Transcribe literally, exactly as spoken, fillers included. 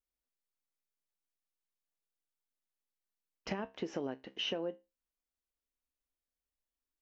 Tap to select Show It